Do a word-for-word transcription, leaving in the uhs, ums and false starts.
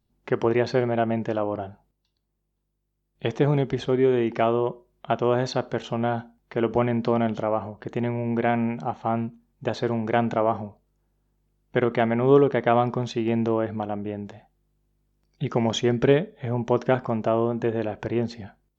que podría ser meramente laboral. Este es un episodio dedicado a todas esas personas que lo ponen todo en el trabajo, que tienen un gran afán de hacer un gran trabajo, pero que a menudo lo que acaban consiguiendo es mal ambiente. Y como siempre, es un podcast contado desde la experiencia.